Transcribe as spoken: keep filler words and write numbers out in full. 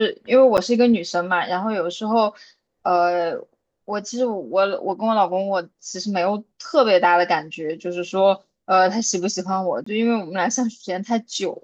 因为我是一个女生嘛，然后有时候，呃，我其实我我跟我老公，我其实没有特别大的感觉，就是说，呃，他喜不喜欢我，就因为我们俩相处时间太久